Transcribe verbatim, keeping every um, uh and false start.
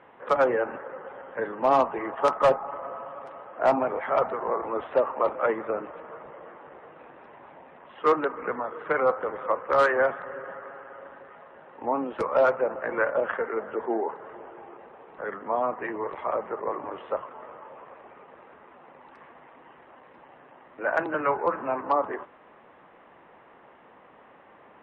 غاية الماضي فقط أم الحاضر والمستقبل أيضا؟ صلب لمغفرة الخطايا منذ آدم إلى آخر الدهور، الماضي والحاضر والمستقبل. لأن لو قلنا الماضي